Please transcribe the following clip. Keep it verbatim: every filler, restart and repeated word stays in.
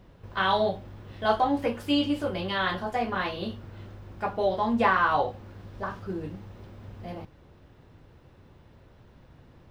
เอาเราต้องเซ็กซี่ที่สุดในงานเข้าใจไหมกระโปรงต้องยาวลากพื้นได้ไหม